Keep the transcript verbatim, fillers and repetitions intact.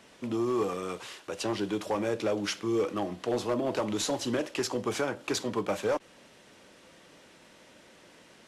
de euh, bah tiens j'ai deux trois mètres là où je peux. Non, on pense vraiment en termes de centimètres, qu'est-ce qu'on peut faire, qu'est-ce qu'on peut pas faire.